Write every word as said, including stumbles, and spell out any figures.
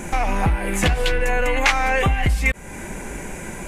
I tell her that I'm hot.